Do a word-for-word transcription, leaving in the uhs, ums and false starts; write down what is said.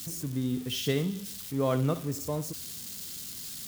to be ashamed. You are not responsible.